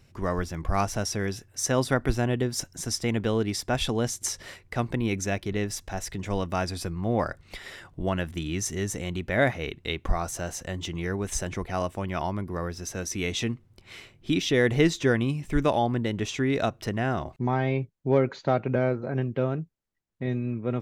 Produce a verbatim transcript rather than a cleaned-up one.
Growers and processors, sales representatives, sustainability specialists, company executives, pest control advisors, and more. One of these is Andy Barahate, a process engineer with Central California Almond Growers Association. He shared his journey through the almond industry up to now. My work started as an intern in one of